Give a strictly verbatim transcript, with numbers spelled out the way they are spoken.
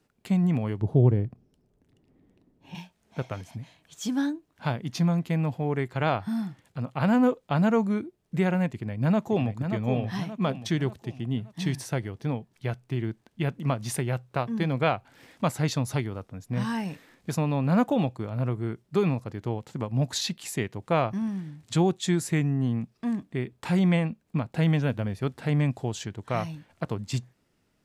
件にも及ぶ法令だったんですね。いちまん、はい、いちまんけんの法令から、うん、あのアナのアナログでやらないといけないななこうもくっていうのを、はい、まあ、注力的に抽出作業っていうのをやっている、や、まあ、実際やったっていうのが、うん、まあ、最初の作業だったんですね、はい、でそのななこうもくアナログどういうものかというと、例えば目視規制とか、うん、常駐専任、うん、で対面、まあ、対面じゃないとダメですよ、対面講習とか、はい、あと実